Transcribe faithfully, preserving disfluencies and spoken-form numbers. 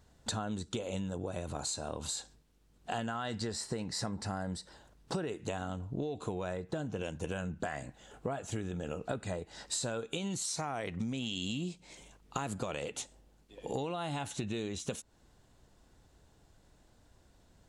times get in the way of ourselves. And I just think sometimes, put it down, walk away, dun dun dun dun dun, bang, right through the middle. Okay, so inside me, I've got it. All I have to do is to